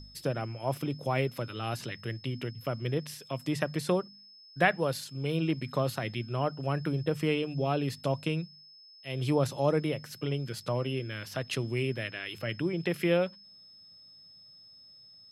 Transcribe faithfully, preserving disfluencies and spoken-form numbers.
that I'm awfully quiet for the last like twenty, twenty-five minutes of this episode. That was mainly because I did not want to interfere him while he's talking. And he was already explaining the story in a, such a way that uh, if I do interfere,